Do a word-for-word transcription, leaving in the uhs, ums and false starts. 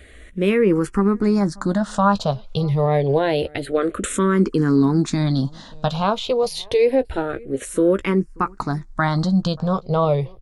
Mary was probably as good a fighter in her own way as one could find in a long journey, but how she was to do her part with sword and buckler Brandon did not know.